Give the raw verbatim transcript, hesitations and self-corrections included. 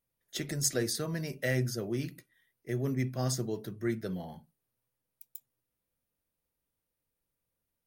Chickens lay so many eggs a week, it wouldn't be possible to breed them all.